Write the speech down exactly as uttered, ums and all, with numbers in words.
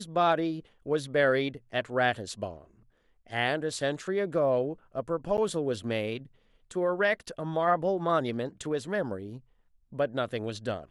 body was buried at Ratisbon, and a century ago a proposal was made to erect a marble monument to his memory, but nothing was done.